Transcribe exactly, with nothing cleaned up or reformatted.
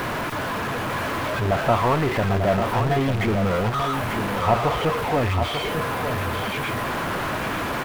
La parole est à Madame Anaïg Le Meur, rapporteure pour avis.